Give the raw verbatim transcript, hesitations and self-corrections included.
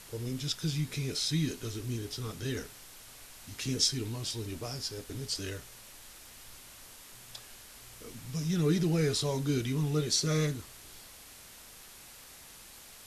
I mean, just because you can't see it doesn't mean it's not there. You can't see the muscle in your bicep, and it's there. But, you know, either way, it's all good. You want to let it sag?